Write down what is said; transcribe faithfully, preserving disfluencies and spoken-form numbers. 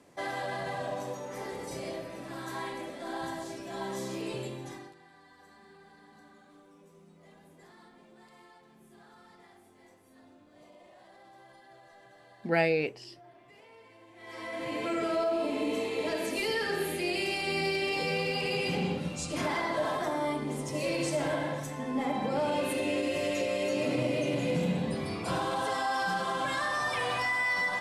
Right.